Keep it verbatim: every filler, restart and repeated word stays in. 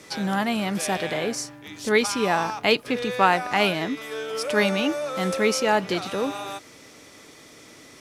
to nine a m Saturdays, three C R eight fifty-five a m, streaming and three C R digital.